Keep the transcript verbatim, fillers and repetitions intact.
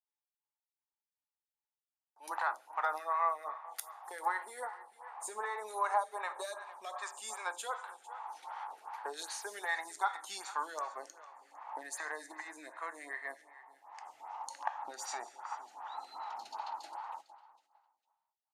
One more time. Hold on, hold on, hold on. Okay, we're here simulating what would happen if Dad knocked his keys in the truck. They're just simulating. He's got the keys for real, but we're gonna see what he's gonna be using the coat hanger here. Let's see.